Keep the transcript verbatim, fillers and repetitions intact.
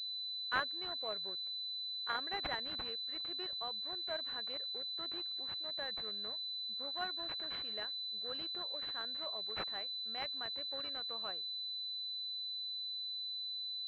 আগ্নেয় পর্বত। আমরা জানি যে পৃথিবীর অভ্যন্তরভাগের অত্যধিক উষ্ণতার জন্য ভূগর্ভস্থ শিলা গলিত ও সান্দ্র অবস্থায় ম্যাগমাতে পরিণত হয়।